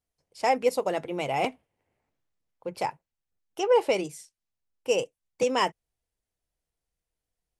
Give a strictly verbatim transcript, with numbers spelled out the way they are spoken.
Ya empiezo con la primera, ¿eh? Escuchá. ¿Qué preferís? ¿Que te mate